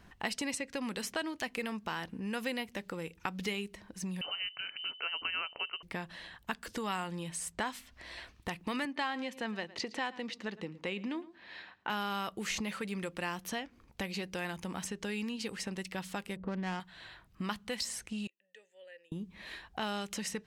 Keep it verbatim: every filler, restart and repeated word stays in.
A ještě než se k tomu dostanu, tak jenom pár novinek, takovej update z mýho aktuálně stav. Tak momentálně jsem ve třicátém čtvrtém týdnu a už nechodím do práce, takže to je na tom asi to jiný, že už jsem teďka fakt jako na mateřský dovolený, uh, což si